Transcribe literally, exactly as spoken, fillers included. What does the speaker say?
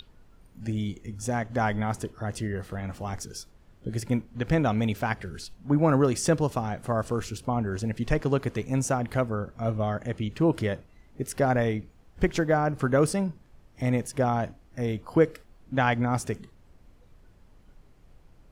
the exact diagnostic criteria for anaphylaxis, because it can depend on many factors. We want to really simplify it for our first responders. And if you take a look at the inside cover of our Epi Toolkit, it's got a picture guide for dosing, and it's got a quick diagnostic